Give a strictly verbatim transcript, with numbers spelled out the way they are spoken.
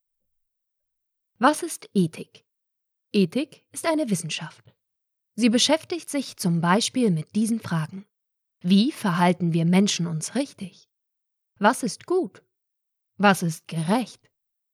Was ist Ethik? Ethik ist eine Wissenschaft. Sie beschäftigt sich zum Beispiel mit diesen Fragen. Wie verhalten wir Menschen uns richtig? Was ist gut? Was ist gerecht?